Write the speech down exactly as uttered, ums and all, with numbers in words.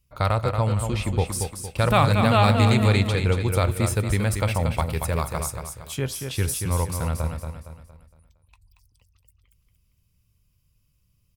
Că arată ca un sushi box. Chiar da, mă gândeam da, la da, delivery ce drăguț ar fi să primesc așa un pachetel acasă. Cheers, cheers, cheers, noroc, sănătate.